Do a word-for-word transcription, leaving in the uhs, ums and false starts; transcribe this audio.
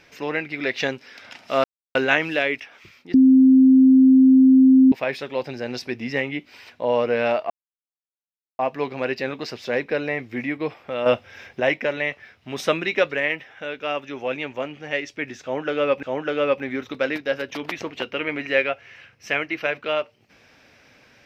फ्लोरेंट की collection, limelight, ये five star cloth and designers पे दी जाएंगी। और आप लोग हमारे चैनल को सब्सक्राइब कर लें, वीडियो को लाइक कर लें। मुसम्बरी का ब्रांड का जो वॉल्यूम वन है, इस पे डिस्काउंट लगा हुआ डिस्काउंट लगा हुआ अपने व्यूअर्स को पहले भी बताया था, चौबीस सौ पचहत्तर में मिल जाएगा। सेवेंटी फाइव का